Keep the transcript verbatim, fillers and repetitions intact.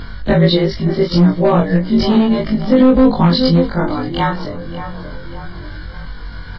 Beverages consisting of water containing a considerable quantity of carbonic acid.